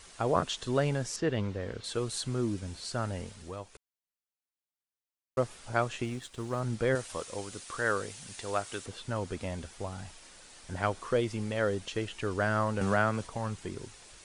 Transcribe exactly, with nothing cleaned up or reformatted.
I watched Lena sitting there, so smooth and sunny, welcome. Of how she used to run barefoot over the prairie until after the snow began to fly, and how Crazy Mary chased her round and round the cornfield,